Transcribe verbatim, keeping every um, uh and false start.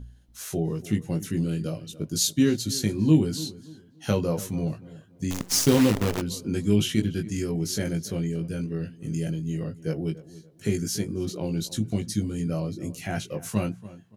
for three point three million dollars. But the Spirits of Saint Louis held out for more. The Silna brothers negotiated a deal with San Antonio, Denver, Indiana, New York that would pay the Saint Louis owners two point two million dollars in cash up front